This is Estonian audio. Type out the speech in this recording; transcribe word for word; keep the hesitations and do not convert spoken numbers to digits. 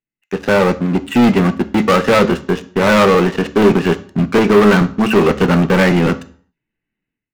kes ajavad mingit süüdimatut iba seadustest ja ajaloolisest õigusest ning kõige hullem usuvad seda, mida räägivad.